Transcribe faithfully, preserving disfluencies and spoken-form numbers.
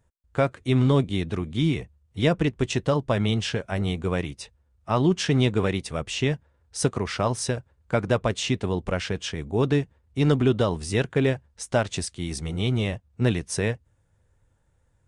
Как и многие другие, я предпочитал поменьше о ней говорить, а лучше не говорить вообще, сокрушался, когда подсчитывал прошедшие годы и наблюдал в зеркале старческие изменения на лице,